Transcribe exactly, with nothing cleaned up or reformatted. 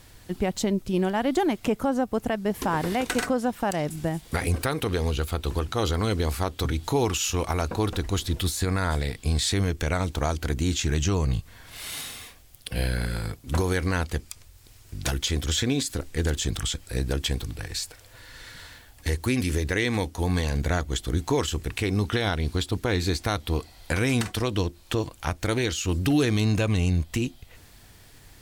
il Piacentino, la regione che cosa potrebbe fare? Lei che cosa farebbe? Ma intanto abbiamo già fatto qualcosa. Noi abbiamo fatto ricorso alla Corte Costituzionale insieme peraltro a altre dieci regioni eh, governate dal centro-sinistra e dal centro e dal centro-destra, e quindi vedremo come andrà questo ricorso, perché il nucleare in questo paese è stato reintrodotto attraverso due emendamenti